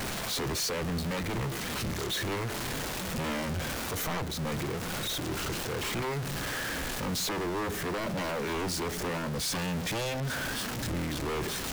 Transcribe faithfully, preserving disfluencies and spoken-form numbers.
So the seven's negative, he goes here, and the five is negative, so we put that here. And so the rule for that now is if they're on the same team, we would